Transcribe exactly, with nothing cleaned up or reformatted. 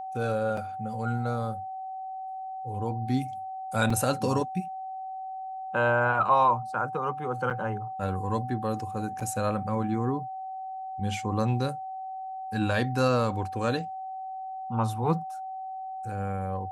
آه، احنا قلنا أوروبي. آه، أنا سألت أوروبي. اه آه، سألت اوروبي وقلت لك ايوه. الأوروبي برضو خدت كأس العالم أول يورو. مش هولندا. اللعيب ده برتغالي. مظبوط. آه